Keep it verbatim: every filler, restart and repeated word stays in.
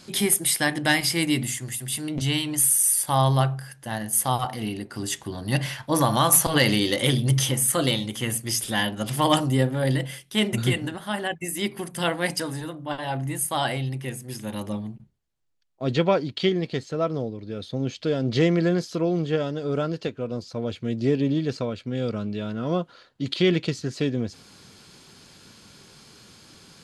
kesmişlerdi. Ben şey diye düşünmüştüm. Şimdi James sağlak yani sağ eliyle kılıç kullanıyor. O zaman sol eliyle elini kes, sol elini kesmişlerdir falan diye böyle kendi kendime hala diziyi kurtarmaya çalışıyordum. Bayağı bildiğin sağ elini kesmişler adamın. Acaba iki elini kesseler ne olurdu ya? Sonuçta yani Jaime Lannister olunca yani öğrendi tekrardan savaşmayı. Diğer eliyle savaşmayı öğrendi yani ama iki eli kesilseydi mesela.